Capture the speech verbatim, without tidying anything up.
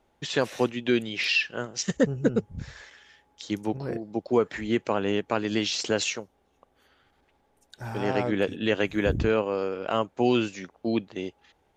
C'est un produit de niche, hein, mmh. qui est beaucoup, ouais. beaucoup appuyé par les, par les législations. Ah, les, régula okay. les régulateurs euh, imposent du coup des,